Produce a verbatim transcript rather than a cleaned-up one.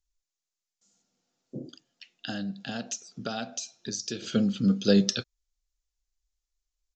An at-bat is different from a plate appearance.